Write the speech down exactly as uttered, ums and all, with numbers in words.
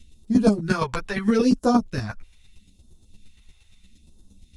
You don't know, but they really thought that.